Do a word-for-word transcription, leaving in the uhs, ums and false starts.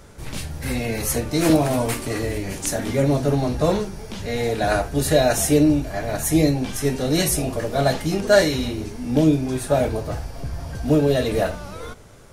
Eh, sentí como que se alivió el motor un montón, eh, la puse a cien, a cien, ciento diez sin colocar la quinta y muy muy suave el motor, muy muy aliviado.